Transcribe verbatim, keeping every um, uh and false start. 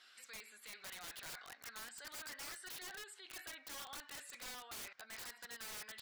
ways to save money while traveling. I mostly live in Massachusetts because I don't want this to go away. But my husband and I are going to